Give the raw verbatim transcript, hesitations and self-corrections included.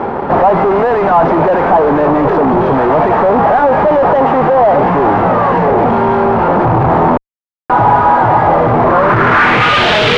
Like the really Nazi dedicating their new symbol to me. What's it called? Oh, twentieth Century Boy.